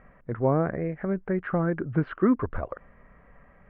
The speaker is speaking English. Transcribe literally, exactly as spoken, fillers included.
And why haven't they tried the screw propeller?